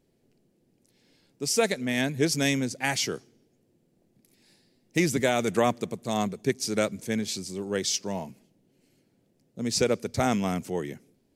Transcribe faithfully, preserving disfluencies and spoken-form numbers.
The second man, his name is Asher. He's the guy that dropped the baton but picks it up and finishes the race strong. Let me set up the timeline for you.